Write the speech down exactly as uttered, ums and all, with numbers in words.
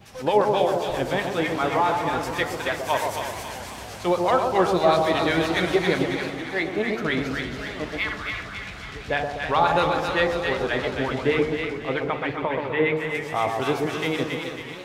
lower volts, and eventually my rod's going to stick with that bubble. So what arc force allows me to do is it's going to give me a great increase in amperage. That rod doesn't stick, or that I get more dig. Other companies call it dig. Uh, for this machine, it's